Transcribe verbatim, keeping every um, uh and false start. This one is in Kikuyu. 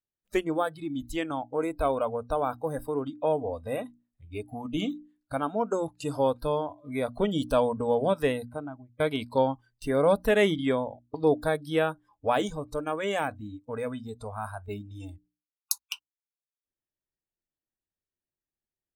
Thĩinĩ wa ngirimiti ĩno ũrĩtaũragwo ta wa kũhe bũrũri o wothe, gĩkundi kana mũndũ kĩhoto gĩa kũnyita ũndũ o wothe kana gwĩka gĩko kĩorotereirio ũthũkangia wa ihoto na wĩyathi ũrĩa wĩigĩtwo haha thĩinĩ.